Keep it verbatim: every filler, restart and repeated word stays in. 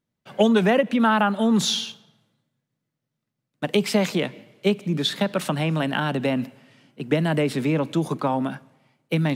Onderwerp je maar aan ons. Maar ik zeg je, ik die de schepper van hemel en aarde ben, ik ben naar deze wereld toegekomen in mijn